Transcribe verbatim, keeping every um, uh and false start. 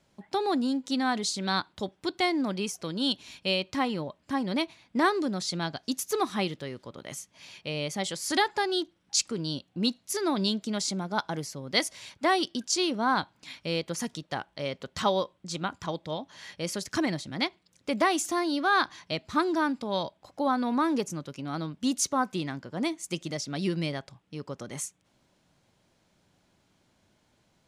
最も人気のある島トップじゅうのリストに、えー、タイをタイのね南部の島がいつつも入るということです。えー、最初スラタニ地区にみっつの人気の島があるそうです。だいいちいは、えー、とさっき言った、えー、とタオ島タオ島、えー、そして亀の島ね。でだいさんいは、えー、パンガン島。ここはあの満月の時のあのビーチパーティーなんかがね素敵だし、まあ、有名だということです。